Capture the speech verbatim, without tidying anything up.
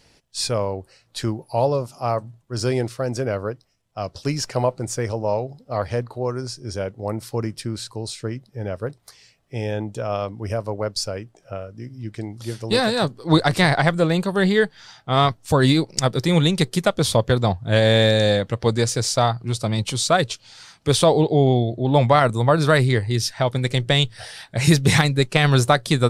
So to all of our resilient friends in Everett, uh, please come up and say hello. Our headquarters is at one forty-two School Street in Everett. And um, we have a website. Uh, you, you can give the link. Yeah, yeah. We, I, can, I have the link over here uh, for you. Eu tenho um link aqui, tá, pessoal? Perdão. É, para poder acessar justamente o site. Pessoal, o, o, o Lombardo, Lombardo is right here. He's helping the campaign. He's behind the cameras. Tá aqui, tá,